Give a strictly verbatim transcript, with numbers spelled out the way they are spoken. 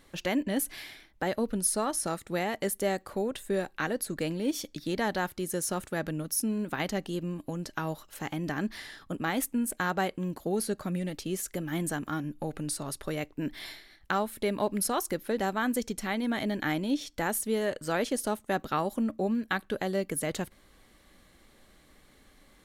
Verständnis: Bei Open-Source-Software ist der Code für alle zugänglich. Jeder darf diese Software benutzen, weitergeben und auch verändern. Und meistens arbeiten große Communities gemeinsam an Open-Source-Projekten. Auf dem Open-Source-Gipfel, da waren sich die TeilnehmerInnen einig, dass wir solche Software brauchen, um aktuelle Gesellschaft